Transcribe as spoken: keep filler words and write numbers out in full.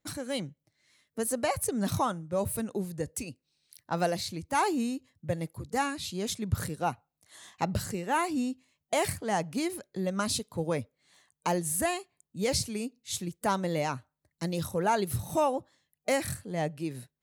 אחרים. וזה בעצם נכון באופן עובדתי, אבל השליטה היא בנקודה שיש לי בחירה. הבחירה היא איך להגיב למה שקורה. על זה יש לי שליטה מלאה. אני יכולה לבחור איך להגיב.